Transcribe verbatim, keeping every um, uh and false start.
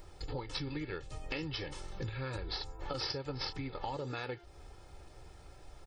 point two liter engine and has a seven speed automatic